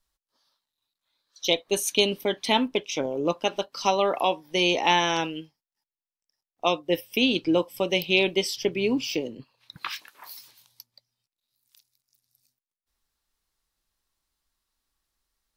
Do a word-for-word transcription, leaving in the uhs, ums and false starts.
Check the skin for temperature. Look at the color of the um of the feet. Look for the hair distribution.